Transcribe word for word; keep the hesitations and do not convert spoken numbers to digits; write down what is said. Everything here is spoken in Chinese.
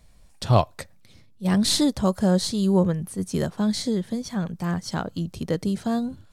Talk 杨氏头壳是以我们自己的方式分享大小议题的地方。